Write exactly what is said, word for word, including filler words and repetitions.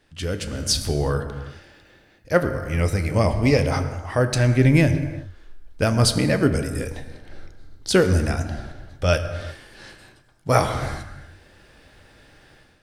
judgments for everywhere, you know, thinking, well, we had a hard time getting in. That must mean everybody did. Certainly not. But, wow.